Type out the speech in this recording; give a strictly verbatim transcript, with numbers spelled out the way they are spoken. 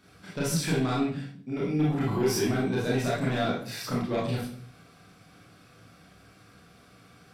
Das ist für einen Mann eine gute Größe. Ich meine, letztendlich sagt man ja, es kommt überhaupt nicht auf